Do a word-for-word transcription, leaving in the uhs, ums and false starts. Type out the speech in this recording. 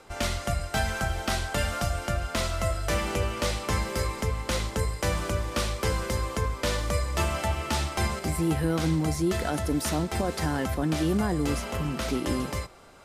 Sie hören Musik aus dem Songportal von gemalos punkt de.